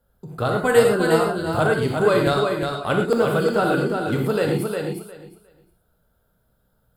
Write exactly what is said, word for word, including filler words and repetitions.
కనపడేదల్లా ధర ఎక్కువైనా అనుకున్న ఫలితాలను ఇవ్వలేని